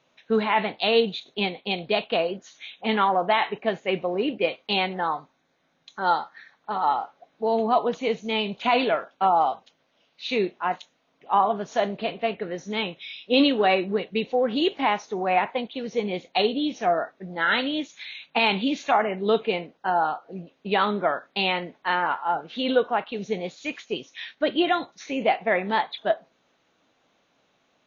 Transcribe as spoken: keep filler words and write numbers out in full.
who haven't aged in, in decades and all of that because they believed it. And, um, uh, uh, well, what was his name? Taylor. Uh, shoot, I all of a sudden can't think of his name. Anyway, when, before he passed away, I think he was in his eighties or nineties, and he started looking uh younger, and uh, uh he looked like he was in his sixties. But you don't see that very much. But